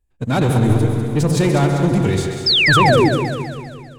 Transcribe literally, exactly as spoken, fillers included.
Het nadeel van die route is dat de zee daar ook dieper is. En zeker